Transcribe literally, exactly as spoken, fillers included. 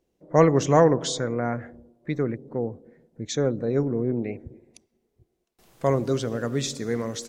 alguslauluks selle piduliku, võiks öelda, jõuluhümni. Palun tõuseme ka püsti võimalust